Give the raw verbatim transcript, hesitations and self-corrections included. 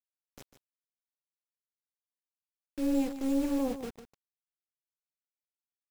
Нет, они не могут.